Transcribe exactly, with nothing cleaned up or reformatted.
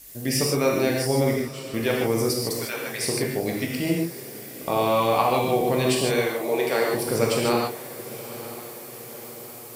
by sa teda nejak zlomili ľudia, povedzme, sprostredať na vysoké politiky, uh, alebo konečne Monika Jakubská začína